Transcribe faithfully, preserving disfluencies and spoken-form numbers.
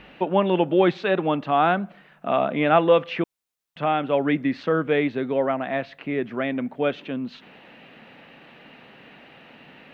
But one little boy said one time, uh, and I love children. Sometimes I'll read these surveys that go around and ask kids random questions.